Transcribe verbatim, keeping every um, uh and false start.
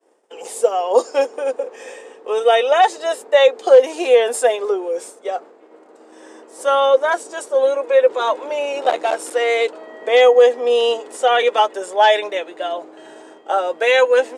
So, was like, let's just stay put here in Saint Louis. Yep. So, that's just a little bit about me. Like I said, bear with me. Sorry about this lighting. There we go. Uh, bear with